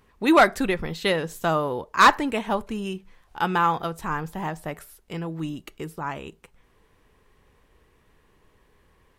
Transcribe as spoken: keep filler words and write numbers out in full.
we work two different shifts. So I think a healthy amount of times to have sex in a week is like